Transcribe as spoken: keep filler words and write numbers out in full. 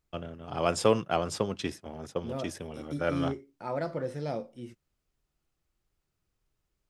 No, no, no, avanzó, avanzó muchísimo, avanzó No, muchísimo, la y, verdad. y, No. y ahora por ese lado, y